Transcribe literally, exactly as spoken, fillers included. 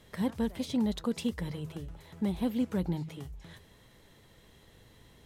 घर पर fishing net को ठीक कर रही थी। मैं हेवली प्रेग्नेंट थी।